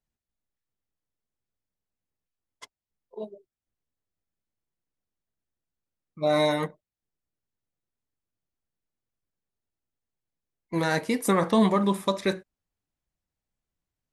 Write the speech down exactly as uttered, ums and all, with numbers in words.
ما ما اكيد سمعتهم برضو في فترة.